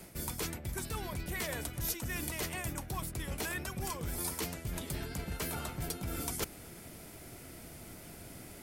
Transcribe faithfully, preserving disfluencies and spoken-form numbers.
Cause no one cares, she's in there and the wolf's still in the woods.